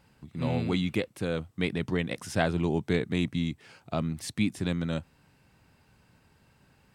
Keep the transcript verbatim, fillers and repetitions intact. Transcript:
you know, mm. where you get to make their brain exercise a little bit, maybe um, speak to them in a